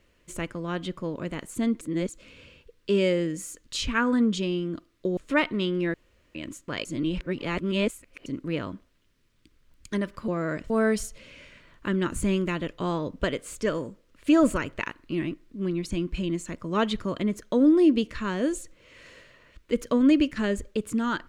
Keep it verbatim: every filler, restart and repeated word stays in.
psychological or that sentence is challenging or threatening your experience, like and isn't real. And of course, I'm not saying that at all, but it still feels like that, you know, when you're saying pain is psychological. And it's only because it's only because it's not